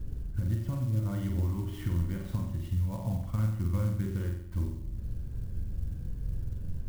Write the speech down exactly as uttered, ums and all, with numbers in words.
La descente vers Aiolo sur le versant tessinois emprunte le val Vedretto.